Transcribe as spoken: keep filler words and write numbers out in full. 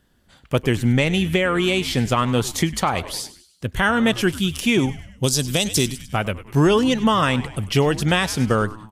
But there's many variations on those two types. The parametric E Q was invented by the brilliant mind of George Massenburg